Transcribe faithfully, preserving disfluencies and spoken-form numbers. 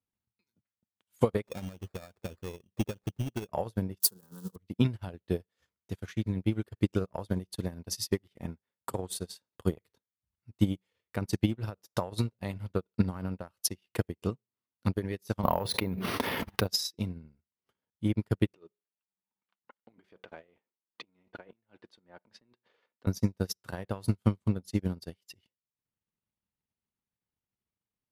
vorweg einmal gesagt, also die ganze Bibel auswendig zu lernen oder die Inhalte der verschiedenen Bibelkapitel auswendig zu lernen, das ist wirklich ein großes Projekt. Die ganze Bibel hat elfhundertneunundachtzig Kapitel und wenn wir jetzt davon ausgehen, dass in jedem Kapitel ungefähr drei Dinge, drei Inhalte zu merken sind, dann sind das dreitausendfünfhundertsiebenundsechzig.